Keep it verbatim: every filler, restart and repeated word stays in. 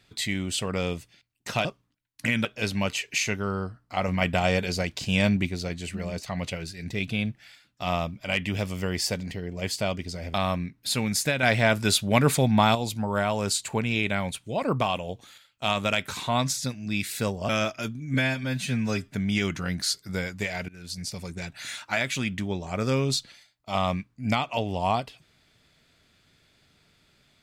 to sort of cut and as much sugar out of my diet as I can, because I just realized how much I was intaking. Um, and I do have a very sedentary lifestyle because I have, um, so instead I have this wonderful Miles Morales twenty-eight ounce water bottle, uh, that I constantly fill up. Uh, Matt mentioned like the Mio drinks, the, the additives and stuff like that. I actually do a lot of those. Um, not a lot.